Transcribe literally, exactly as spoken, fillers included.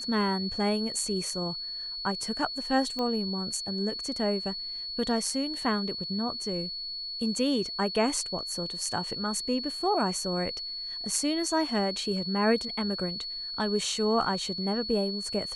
man playing at seesaw. I took up the first volume once and looked it over, but I soon found it would not do. Indeed, I guessed what sort of stuff it must be before I saw it. As soon as I heard she had married an emigrant, I was sure I should never be able to get